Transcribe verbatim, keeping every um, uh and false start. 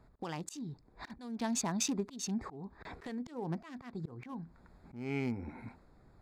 我来记，弄一张详细的地形图，可能对我们大大的有用。嗯，